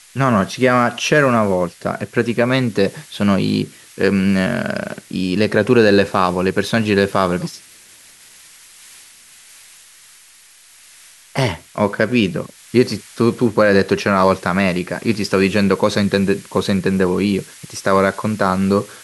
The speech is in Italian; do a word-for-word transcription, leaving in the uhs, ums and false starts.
No, no, si chiama C'era una volta e praticamente sono i, ehm, eh, i- le creature delle favole, i personaggi delle favole. che si- Eh, ho capito. Io ti- tu, tu poi hai detto C'era una volta America. Io ti stavo dicendo cosa, intende- cosa intendevo io. E ti stavo raccontando